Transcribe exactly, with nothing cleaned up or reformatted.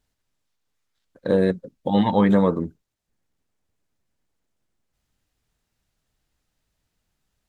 Ee, Onu oynamadım.